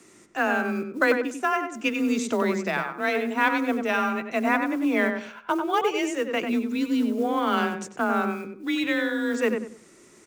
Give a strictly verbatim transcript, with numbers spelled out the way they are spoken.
um, right, besides getting these stories down, right, and having them down and having them here, um, what is it that you really want um, readers and